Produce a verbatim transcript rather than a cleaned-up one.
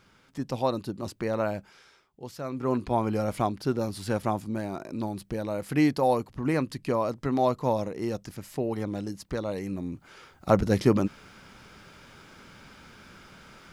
Att ha den typen av spelare. Och sen beroende på vad man vill göra i framtiden så ser jag framför mig någon spelare. För det är ju ett A I K-problem tycker jag. Ett problem A I K har är att det är för få gamla elitspelare inom arbetarklubben.